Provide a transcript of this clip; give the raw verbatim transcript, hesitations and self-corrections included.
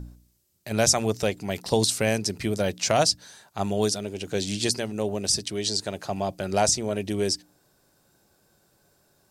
unless I'm with like my close friends and people that I trust, I'm always under control because you just never know when a situation is going to come up. And last thing you want to do is